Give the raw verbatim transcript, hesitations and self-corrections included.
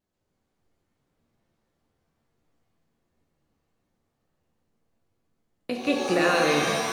Es que es clave.